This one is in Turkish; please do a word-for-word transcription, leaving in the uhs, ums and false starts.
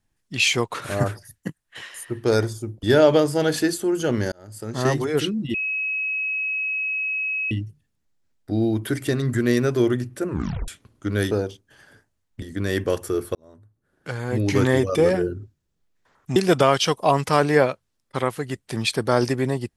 İş yok. Ah, süper süper. Ya ben sana şey soracağım ya. Sen şeye Ha, buyur. gittin mi? Bu Türkiye'nin güneyine doğru gittin mi? Güneyler, güneybatı falan. Ee, Muğla güneyde civarları. değil de daha çok Antalya tarafı gittim. İşte Beldibine gittim.